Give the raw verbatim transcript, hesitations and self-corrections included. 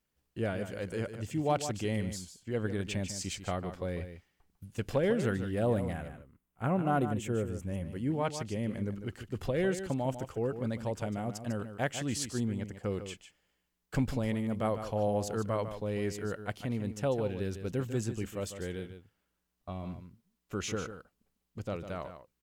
Yeah, yeah if, if, if, if, if you watch, watch the games, games, if you ever get a chance to see Chicago play, the players are yelling at him. I'm not even sure of his name, but you watch the game, and the, the, the players come off the court when they call timeouts and are actually screaming at the coach, complaining about calls or about plays, or I can't even tell what it is, but they're visibly frustrated, um, for sure, without a doubt.